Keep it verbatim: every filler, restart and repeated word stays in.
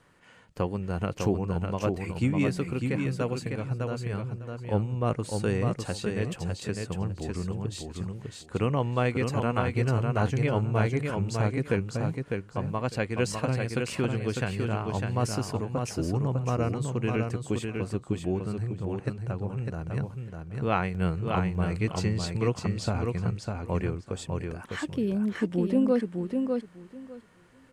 더군다나 좋은 엄마가 되기 위해서 그렇게 한다고 생각한다면 엄마로서의 자신의 정체성을 모르는 것이죠. 그런 엄마에게 자란 아기는 나중에 엄마에게 감사하게 될까요? 엄마가 자기를 사랑해서 키워준 것이 아니라 엄마 스스로가 좋은 엄마라는 소리를 듣고 싶어서 그 모든 행동을 했다고 한다면 그 아이는 엄마에게 진심으로 감사하기는 어려울 것입니다. 하긴 그 모든 것 모든 것